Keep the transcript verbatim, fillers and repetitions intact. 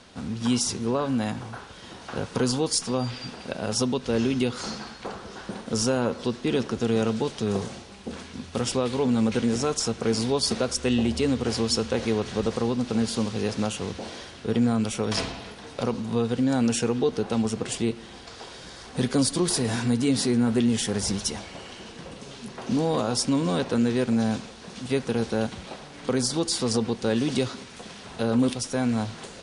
Есть главное производство, забота о людях. За тот период, который я работаю, прошла огромная модернизация производства, как сталелитейного производства, так и вот водопроводно-канализационных хозяйств нашего. Во времена, нашего, во времена нашей работы там уже прошли реконструкции, надеемся и на дальнейшее развитие. Но основное это, наверное, вектор это производство, забота о людях. Мы постоянно